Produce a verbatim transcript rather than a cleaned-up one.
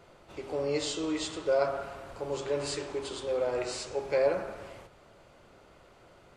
e com isso estudar como os grandes circuitos neurais operam